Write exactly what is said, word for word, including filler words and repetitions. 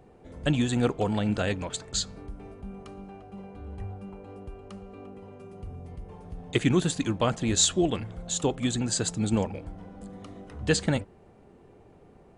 and using our online diagnostics. If you notice that your battery is swollen, stop using the system as normal. Disconnect